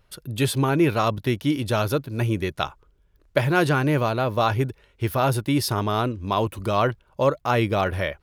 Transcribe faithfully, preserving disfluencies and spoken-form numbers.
جسمانی رابطے کی اجازت نہیں دیتا۔ پہنا جانے والا واحد حفاظتی سامان ماؤتھ گارڈ اور آئی گارڈ ہے۔